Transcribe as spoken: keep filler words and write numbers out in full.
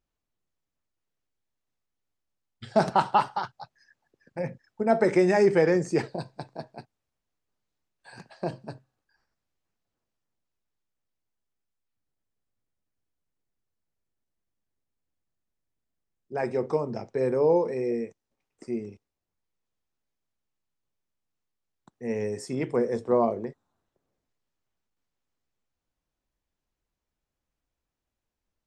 Una pequeña diferencia. La Gioconda, pero eh, sí, eh, sí, pues es probable.